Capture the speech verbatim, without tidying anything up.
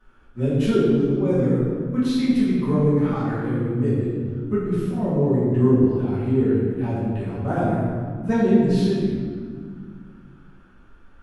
Then, too, the weather, which seemed to be growing hotter every minute, would be far more endurable out here in Avondale Manor than in the city.